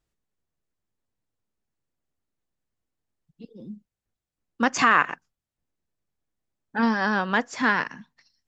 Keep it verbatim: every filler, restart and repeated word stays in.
อืมมัทฉะอ่าอ่ามัทฉะ